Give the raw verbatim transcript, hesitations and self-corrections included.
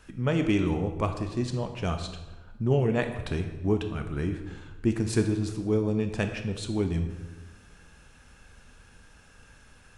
It may be law, but it is not just, nor in equity would, I believe, be considered as the will and intention of Sir William.